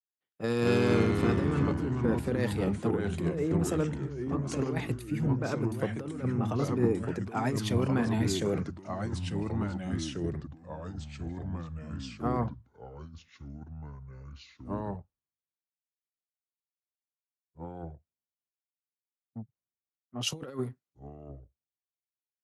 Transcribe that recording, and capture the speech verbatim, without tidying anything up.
آآ آآ فدايمًا باطلب فدايمًا فراخ باطلب يعني. طب قُل لي فراخ كده يعني، إيه مثلًا فقُل لي كده إيه أكتر مثلًا واحد فيهم بقى أكتر واحد بتفضّله لمّا فيهم خلاص بقى ب بتفضّله بتبقى عايز لمّا شاورما خلاص يعني ب عايز شاورما؟ بتبقى عايز شاورما يعني عايز شاورما. آه. آه. آه. إمم. مشهور أوي.